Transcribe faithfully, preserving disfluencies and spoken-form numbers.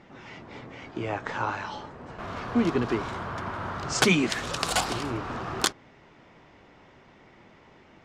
Yeah, Kyle. Who are you gonna be? Steve. Steve.